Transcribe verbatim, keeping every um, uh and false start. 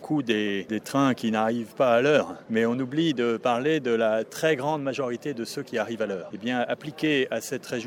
Beaucoup des, des trains qui n'arrivent pas à l'heure, mais on oublie de parler de la très grande majorité de ceux qui arrivent à l'heure. Eh bien, appliquer à cette région